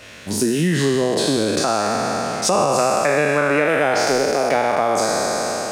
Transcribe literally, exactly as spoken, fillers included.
So you usually roll two at a time. So, and then when the other guy stood up, got up, I was like,